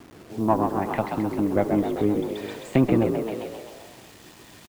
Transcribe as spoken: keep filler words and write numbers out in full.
Not of my customers and revenue stream, thinking of